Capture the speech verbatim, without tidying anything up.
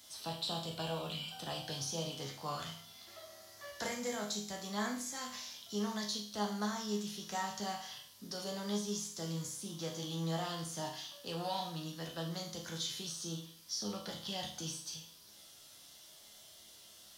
sfacciate parole tra i pensieri del cuore. Prenderò cittadinanza in una città mai edificata, dove non esista l'insidia dell'ignoranza e uomini verbalmente crocifissi solo perché artisti.